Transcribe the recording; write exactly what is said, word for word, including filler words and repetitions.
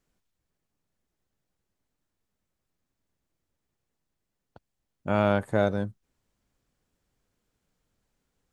Ah, cara.